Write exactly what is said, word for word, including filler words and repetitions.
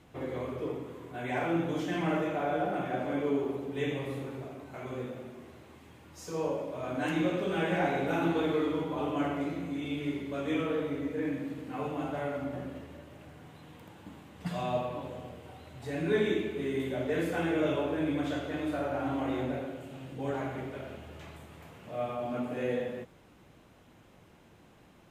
ಹೊರತು ನಾವು ಯಾರನ್ನು ದೂಷಣೆ ಮಾಡೋದಕ್ಕಾಗಲ್ಲ, ನಾವು ಯಾರ ಮೇಲೂ ಬ್ಲೇಮ್ ಹೊರಿಸೋದಕ್ಕಾಗೋದಿಲ್ಲ. ಸೊ ನಾನು ಇವತ್ತು ನಾಳೆ ಆ ಎಲ್ಲ ನಂಬರ್ಗಳಿಗೂ ಕಾಲ್ ಮಾಡ್ತೀನಿ. ಈ ಬಂದಿರೋರಿದ್ರೆ ನಾವು ಮಾತಾಡೋಣ. ಜನರಲಿ ಈಗ ದೇವಸ್ಥಾನಗಳಲ್ಲಿ ಹೋದ್ರೆ ನಿಮ್ಮ ಶಕ್ತಿಯನುಸಾರ ದಾನ ಮಾಡಿ ಅಂತ ಬೋರ್ಡ್ ಹಾಕಿರ್ತಾರೆ. ಮತ್ತೆ